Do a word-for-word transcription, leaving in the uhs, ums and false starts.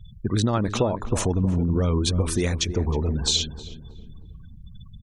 It was nine o'clock before the moon rose above the edge of the wilderness.